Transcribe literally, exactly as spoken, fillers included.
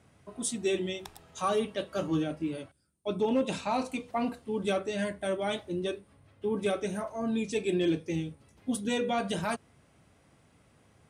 कुछ ही देर में भारी टक्कर हो जाती है और दोनों जहाज के पंख टूट जाते हैं, टरबाइन इंजन टूट जाते हैं और नीचे गिरने लगते हैं। कुछ देर बाद जहाज